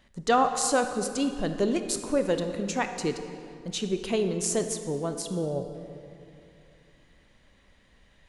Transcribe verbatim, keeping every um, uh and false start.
The dark circles deepened, the lips quivered and contracted, and she became insensible once more.